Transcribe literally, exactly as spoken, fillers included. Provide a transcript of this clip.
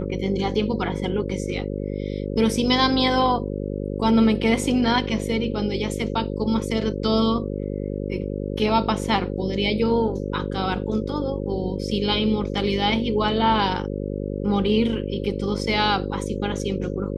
porque tendría tiempo para hacer lo que sea. Pero sí me da miedo cuando me quede sin nada que hacer y cuando ya sepa cómo hacer todo, eh, ¿qué va a pasar? ¿Podría yo acabar con todo? ¿O si la inmortalidad es igual a morir y que todo sea así para siempre, puro